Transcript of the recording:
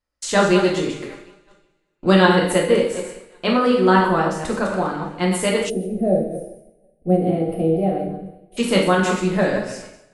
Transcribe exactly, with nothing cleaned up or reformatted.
shall be the Duke. When I had said this, Emily likewise took up one, and said it should be hers. When Anne came down, she said one should be hers.